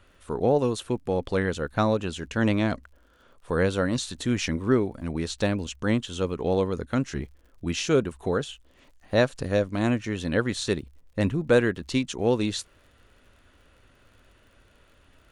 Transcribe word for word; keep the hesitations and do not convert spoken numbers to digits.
for all those football players our colleges are turning out. For as our institution grew and we established branches of it all over the country, we should, of course, have to have managers in every city. And who better to teach all these